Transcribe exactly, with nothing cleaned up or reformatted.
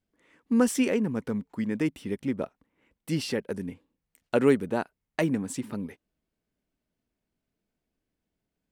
ꯃꯁꯤ ꯑꯩꯅ ꯃꯇꯝ ꯀꯨꯏꯅꯗꯩ ꯊꯤꯔꯛꯂꯤꯕ ꯇꯤ-ꯁꯔꯠ ꯑꯗꯨꯅꯤ꯫ ꯑꯔꯣꯏꯕꯗ ꯑꯩꯅ ꯃꯁꯤ ꯐꯪꯂꯦ꯫